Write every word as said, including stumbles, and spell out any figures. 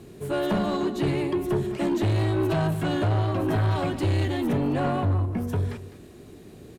Buffalo Jim and Jim Buffalo, now didn't you know?